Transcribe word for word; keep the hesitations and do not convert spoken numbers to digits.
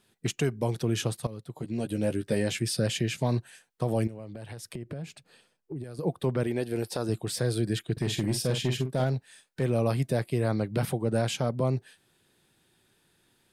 és több banktól is azt hallottuk, hogy nagyon erőteljes visszaesés van tavaly novemberhez képest. Ugye az októberi negyvenöt százalékos szerződéskötési visszaesés után például a hitelkérelmek befogadásában